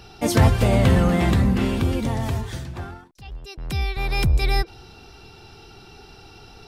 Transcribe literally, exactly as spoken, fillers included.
It's right there when I need her.